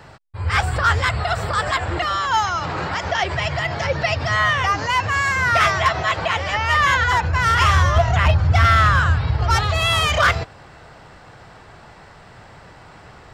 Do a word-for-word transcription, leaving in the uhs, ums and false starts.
Salad, salad. Adoy bacon, adoy bacon. Dalema. Dalema, dalema. Dalema. Raita. Patir.